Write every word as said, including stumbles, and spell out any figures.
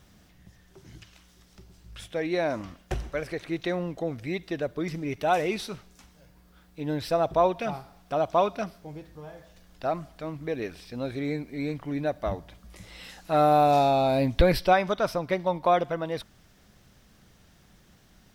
Gostaria, parece que aqui tem um convite da Polícia Militar, é isso? E não está na pauta? Está tá na pauta? Convite para o Ed. Tá, então beleza, se nós iríamos incluir na pauta. Ah, então está em votação. Quem concorda, permaneça.